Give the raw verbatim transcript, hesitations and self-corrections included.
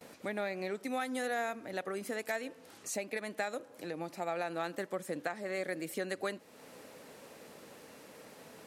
Bueno, en el último año de la, en la provincia de Cádiz se ha incrementado, lo hemos estado hablando antes, el porcentaje de rendición de cuentas